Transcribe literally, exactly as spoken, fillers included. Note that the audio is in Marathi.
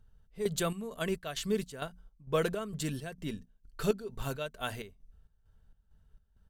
हे जम्मू आणि काश्मीरच्या बडगाम जिल्ह्यातील खग भागात आहे.